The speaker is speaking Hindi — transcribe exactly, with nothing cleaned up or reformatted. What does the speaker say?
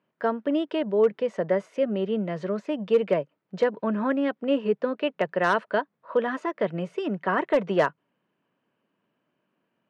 कंपनी के बोर्ड के सदस्य मेरी नजरों से गिर गए जब उन्होंने अपने हितों के टकराव का खुलासा करने से इनकार कर दिया।